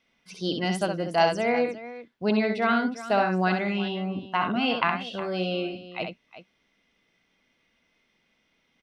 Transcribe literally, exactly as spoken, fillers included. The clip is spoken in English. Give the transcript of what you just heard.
heatness of the desert when you're drunk. So I'm wondering that might actually, I, I